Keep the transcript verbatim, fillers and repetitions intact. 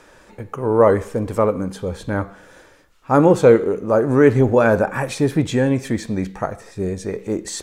growth and development to us. Now, I'm also like really aware that actually as we journey through some of these practices, it, it's